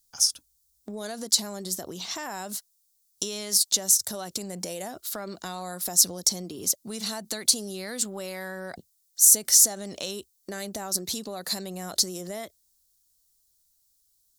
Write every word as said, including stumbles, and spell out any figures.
One of the challenges that we have is just collecting the data from our festival attendees. We've had thirteen years where six, seven, eight, nine thousand people are coming out to the event.